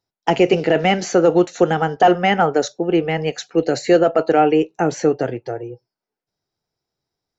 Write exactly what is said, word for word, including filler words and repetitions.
Aquest increment s'ha degut fonamentalment al descobriment i explotació de petroli al seu territori.